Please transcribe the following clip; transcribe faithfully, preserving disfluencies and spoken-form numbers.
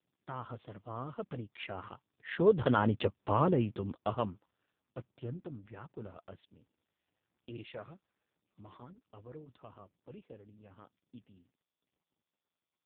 ताः सर्वाः परीक्षाः शोधनानि च पालयितुम् अहम् अत्यन्तं व्याकुलः अस्मि। एषः महान् अवरोधः परिहरणीयः इति